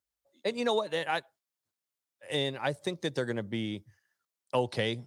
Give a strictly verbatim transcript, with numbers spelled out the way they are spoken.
and you know what? I and I think that they're going to be okay